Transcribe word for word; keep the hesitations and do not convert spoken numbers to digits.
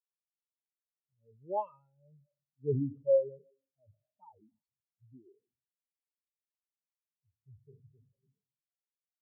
Why would he call it a fight good?